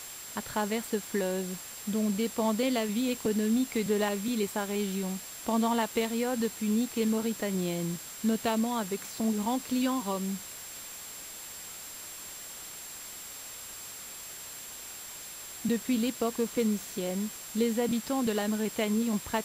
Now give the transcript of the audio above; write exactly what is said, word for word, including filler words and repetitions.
à travers ce fleuve, dont dépendait la vie économique de la ville et sa région, pendant la période punique et mauritanienne, notamment avec son grand client Rome. Depuis l'époque phénicienne, les habitants de la Mauritanie ont pratiqué